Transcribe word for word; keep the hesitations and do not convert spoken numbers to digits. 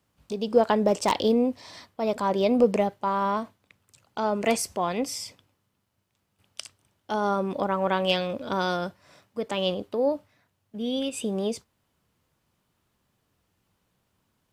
Jadi gue akan bacain kepada kalian beberapa um, respons um, orang-orang yang uh, gue tanyain itu di sini.